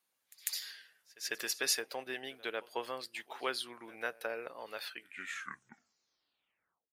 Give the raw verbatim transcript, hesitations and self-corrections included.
Cette espèce est endémique de la province du KwaZulu-Natal en Afrique du Sud.